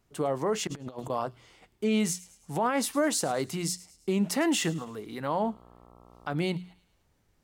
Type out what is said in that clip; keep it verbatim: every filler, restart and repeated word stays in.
to our worshiping of God is vice versa. It is intentionally, you know. I mean,